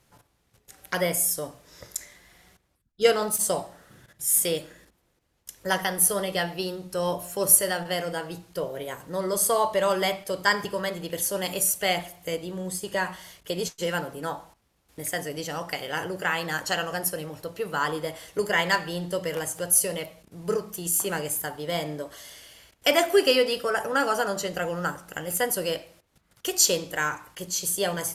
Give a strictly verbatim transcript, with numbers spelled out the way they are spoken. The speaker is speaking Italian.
Adesso, io non so se la canzone che ha vinto fosse davvero da Vittoria, non lo so, però ho letto tanti commenti di persone esperte di musica che dicevano di no. Nel senso che dicevano, ok, la- l'Ucraina, c'erano canzoni molto più valide, l'Ucraina ha vinto per la situazione bruttissima che sta vivendo. Ed è qui che io dico, la- una cosa non c'entra con un'altra, nel senso che che c'entra che ci sia una